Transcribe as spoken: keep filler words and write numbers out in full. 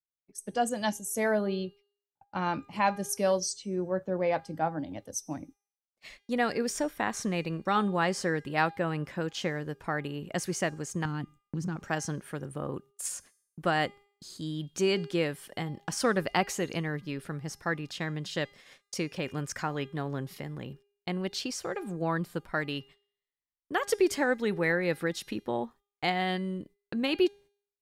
but doesn't necessarily um, have the skills to work their way up to governing at this point. You know, it was so fascinating. Ron Weiser, the outgoing co-chair of the party, as we said, was not was not present for the votes, but he did give an, a sort of exit interview from his party chairmanship to Caitlin's colleague Nolan Finley, in which he sort of warned the party not to be terribly wary of rich people and maybe